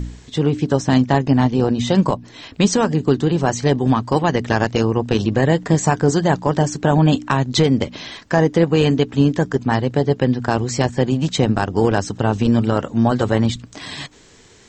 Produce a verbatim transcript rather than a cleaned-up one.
Lui fitosanitar Gennadi Onișenko. Ministrul Agriculturii Vasile Bumacov a declarat Europei Libere că s-a căzut de acord asupra unei agende care trebuie îndeplinită cât mai repede pentru ca Rusia să ridice embargoul asupra vinurilor moldovenești.